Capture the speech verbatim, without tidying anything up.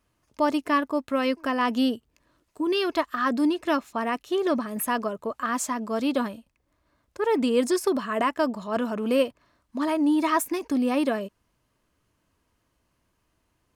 परिकारको प्रयोगका लागि कुनै एउटा आधुनिक र फराकिलो भान्साघरको आशा गरिरहेँ, तर धेरजसो भाडाका घरहरूले मलाई निराश नै तुल्याइरहे।